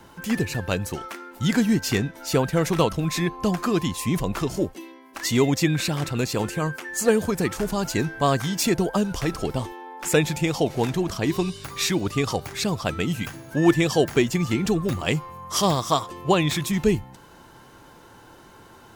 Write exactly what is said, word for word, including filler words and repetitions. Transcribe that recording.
低的上班族。一个月前，小天收到通知，到各地寻访客户。久经沙场的小天自然会在出发前把一切都安排妥当。三十天后广州台风，十五天后上海梅雨，五天后北京严重雾霾，哈哈，万事俱备。